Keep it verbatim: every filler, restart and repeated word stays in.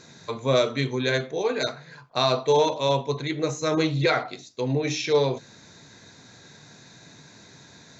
в бік Гуляйполя, а то потрібна саме якість, тому що